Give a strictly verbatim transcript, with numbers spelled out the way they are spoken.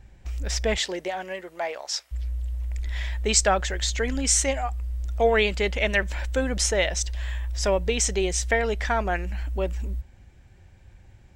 especially the unneutered males. These dogs are extremely scent-oriented and they're food-obsessed, so obesity is fairly common with